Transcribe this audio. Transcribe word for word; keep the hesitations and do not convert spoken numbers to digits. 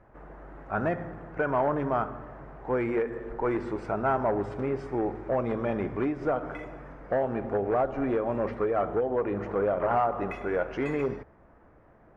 a ne prema onima koji, je, koji su sa nama u smislu on je meni blizak, on mi povlađuje ono što ja govorim, što ja radim, što ja činim.